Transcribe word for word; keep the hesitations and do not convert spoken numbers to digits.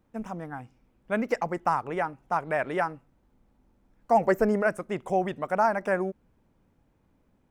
ฉันทำยังไงแล้วนี่แกเอาไปตากหรือยังตากแดดหรือยังกล่องไปรษณีย์มันอาจจะติดโควิดมาก็ได้นะแกรู้